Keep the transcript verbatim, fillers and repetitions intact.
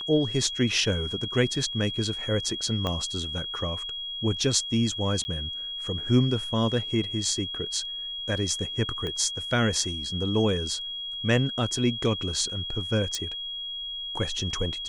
All histories show that the greatest makers of heretics and masters of that craft were just these wise men from whom the Father hid his secrets, that is, the hypocrites, the Pharisees, and the lawyers, men utterly godless and perverted. Question twenty-two.